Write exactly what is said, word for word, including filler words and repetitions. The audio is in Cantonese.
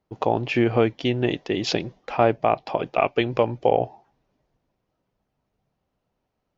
趕住去堅尼地城太白台打乒乓波